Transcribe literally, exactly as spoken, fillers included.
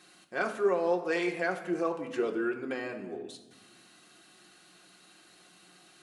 After all, they have to help each other in the manuals.